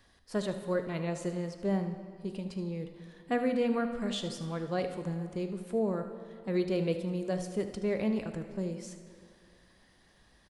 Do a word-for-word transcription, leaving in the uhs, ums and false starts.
Such a fortnight as it has been, he continued, every day more precious and more delightful than the day before, every day making me less fit to bear any other place.